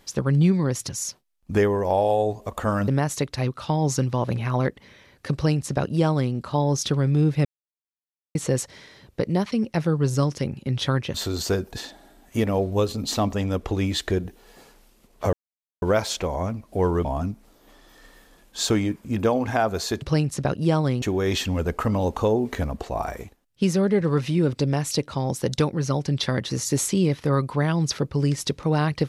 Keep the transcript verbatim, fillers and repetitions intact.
There were numerous. They were all occurrence. Domestic-type calls involving Hallert, complaints about yelling, calls to remove him, he says, but nothing ever resulting in charges. This is that, you know, wasn't something the police could arrest on or on. So you, you don't have a complaints about yelling situation where the criminal code can apply. He's ordered a review of domestic calls that don't result in charges to see if there are grounds for police to proactively